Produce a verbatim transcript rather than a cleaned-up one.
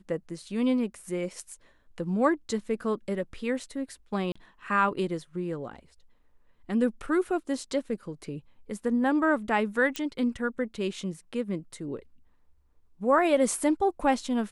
that this union exists, the more difficult it appears to explain how it is realized. And the proof of this difficulty is the number of divergent interpretations given to it. Were it a simple question of